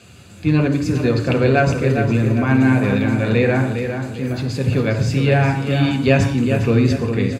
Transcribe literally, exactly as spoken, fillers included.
Tiene remixes de Oscar Velázquez, de Julián Humana, de Adrián Galera, de Sergio García y Jaskin de Afrodisco, que